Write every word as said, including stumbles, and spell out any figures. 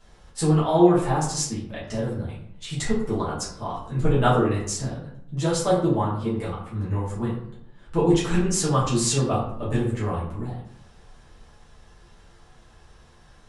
So when all were fast asleep at dead of night, she took the lad's cloth and put another in its stead, just like the one he had got from the north wind, but which couldn't so much as serve up a bit of dry bread.